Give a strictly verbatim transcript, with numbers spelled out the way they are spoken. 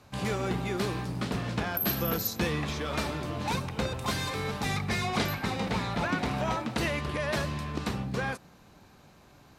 Cure you at the station.